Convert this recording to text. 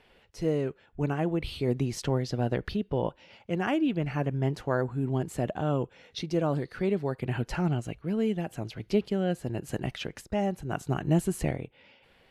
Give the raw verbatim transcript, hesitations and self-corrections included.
to when I would hear these stories of other people. And I'd even had a mentor who once said, oh, she did all her creative work in a hotel. And I was like, really? That sounds ridiculous. And it's an extra expense and that's not necessary.